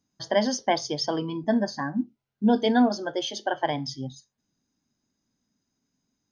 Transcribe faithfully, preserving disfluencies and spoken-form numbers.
Les tres espècies s'alimenten de sang no tenen les mateixes preferències.